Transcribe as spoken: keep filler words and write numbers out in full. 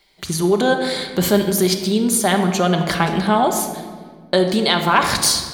Episode befinden sich Dean, Sam und John im Krankenhaus. Äh, Dean erwacht